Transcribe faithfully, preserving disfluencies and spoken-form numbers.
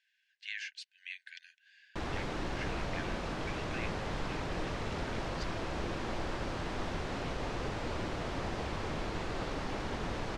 Tiež spomienka na